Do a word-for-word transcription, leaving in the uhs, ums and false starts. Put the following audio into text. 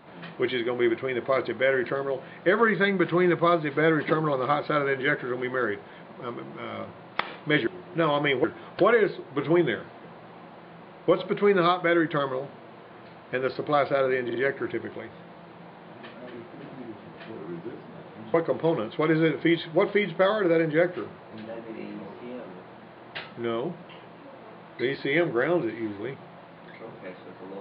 which is going to be between the positive battery terminal. Everything between the positive battery terminal and the hot side of the injector is going to be married, um, uh, measured. No, I mean, what is between there? What's between the hot battery terminal and the supply side of the injector typically? What components? What is it that feeds? What feeds power to that injector? No. The E C M grounds it usually.